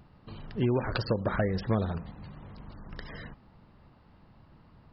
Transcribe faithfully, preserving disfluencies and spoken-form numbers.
iyo waxa ka soo baxay isma lahan